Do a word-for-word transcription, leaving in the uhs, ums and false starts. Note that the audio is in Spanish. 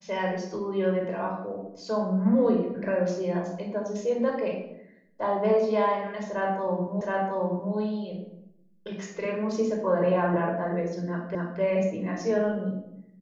sea de estudio, de trabajo, son muy reducidas. Entonces siento que tal vez ya en un estrato muy, estrato muy extremo sí se podría hablar tal vez de una, de una predestinación